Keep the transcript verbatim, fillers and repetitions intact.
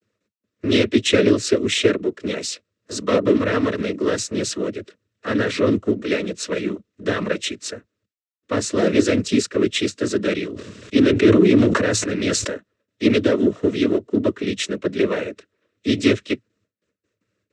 Не опечалился ущербу князь, с бабы мраморный глаз не сводит, а на жонку глянет свою, да омрачится. Посла византийского чисто задарил, и на перу ему красное место, и медовуху в его кубок лично подливает, и девки